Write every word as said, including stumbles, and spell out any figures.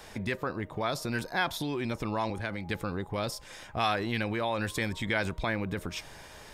different requests, and there's absolutely nothing wrong with having different requests. Uh, you know, we all understand that you guys are playing with different